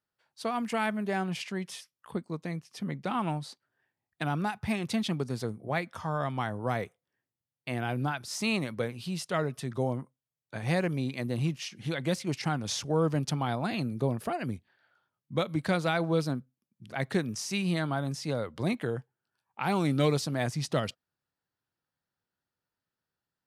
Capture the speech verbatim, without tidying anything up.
So I'm driving down the streets, quick little thing to McDonald's, and I'm not paying attention, but there's a white car on my right, and I'm not seeing it, but he started to go ahead of me, and then he, he I guess he was trying to swerve into my lane and go in front of me. But because I wasn't, I couldn't see him, I didn't see a blinker, I only noticed him as he starts